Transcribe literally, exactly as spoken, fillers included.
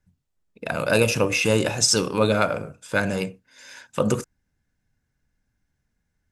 يعني اجي اشرب الشاي احس بوجع في عيني. فالدكتور